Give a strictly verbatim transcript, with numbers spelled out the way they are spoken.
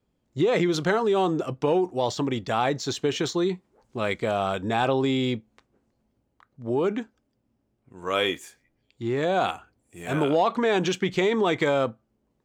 Yeah, he was apparently on a boat while somebody died suspiciously, like uh, Natalie Wood. Right. Yeah. Yeah. And the Walkman just became like a